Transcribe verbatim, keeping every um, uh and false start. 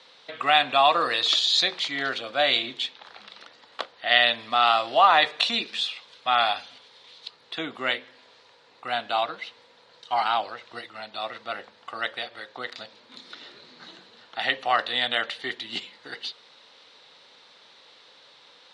Granddaughter is six years of age, and my wife keeps my two great granddaughters, or ours, great granddaughters. Better correct that very quickly. I hate part to end after fifty years.